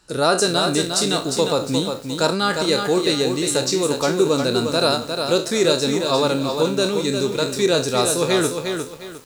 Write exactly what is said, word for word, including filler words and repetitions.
ರಾಜನ ನೆಚ್ಚಿನ ಉಪಪತ್ನಿ ಕರ್ನಾಟಿಯ ಕೋಟೆಯಲ್ಲಿ ಸಚಿವರು ಕಂಡುಬಂದ ನಂತರ ಪೃಥ್ವಿರಾಜನು ಅವರನ್ನು ಕೊಂದನು ಎಂದು ಪೃಥ್ವಿರಾಜ್ ರಾಸೋ ಹೇಳು